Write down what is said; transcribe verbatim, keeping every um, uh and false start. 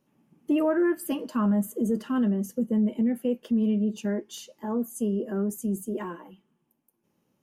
The Order of Saint Thomas is autonomous within the Interfaith Community Church, L C O C C I.